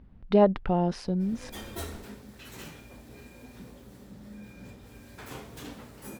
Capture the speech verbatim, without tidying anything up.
Dead persons.